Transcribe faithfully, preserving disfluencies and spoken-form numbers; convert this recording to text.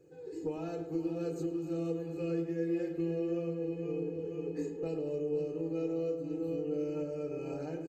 با هر کدوم از روزا میخوای گریه کن، من آروم آروم برات میخونم.